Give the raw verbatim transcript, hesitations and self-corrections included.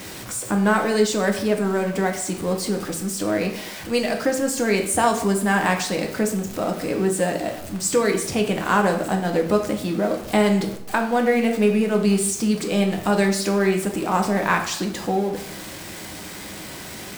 I'm not really sure if he ever wrote a direct sequel to A Christmas Story. I mean, A Christmas Story itself was not actually a Christmas book. It was a, a stories taken out of another book that he wrote. And I'm wondering if maybe it'll be steeped in other stories that the author actually told.